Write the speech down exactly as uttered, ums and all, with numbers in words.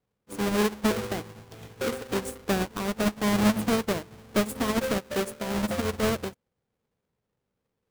Solar effect. This is the outer balance table. The size of this balance table is